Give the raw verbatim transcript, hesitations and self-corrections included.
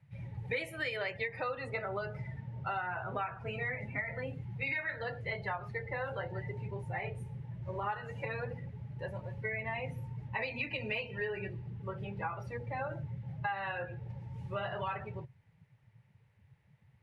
Basically, like, your code is going to look uh, a lot cleaner inherently. If you've ever looked at JavaScript code, like looked at people's sites, a lot of the code doesn't look very nice. I mean, you can make really good looking JavaScript code, um, but a lot of people